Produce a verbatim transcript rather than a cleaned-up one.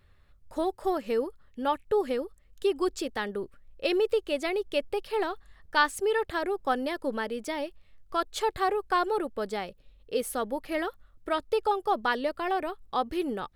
ଖୋ-ଖୋ ହେଉ, ନଟୁ ହେଉ କି ଗୁଚିତାଣ୍ଡୁ ଏମିତି କେଜାଣି କେତେ ଖେଳ କାଶ୍ମୀରଠାରୁ କନ୍ୟାକୁମାରୀ ଯାଏ, କଚ୍ଛଠାରୁ କାମରୂପ ଯାଏ, ଏ ସବୁ ଖେଳ ପ୍ରତ୍ୟେକଙ୍କ ବାଲ୍ୟକାଳର ଅଭିନ୍ନ